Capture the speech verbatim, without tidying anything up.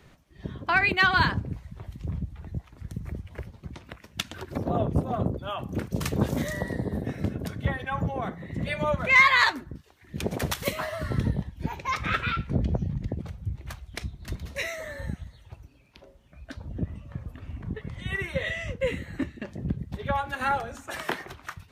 Hurry, Noah. Slow, slow. No. Okay, no more. Game over. Get him! Idiot! You got in the house.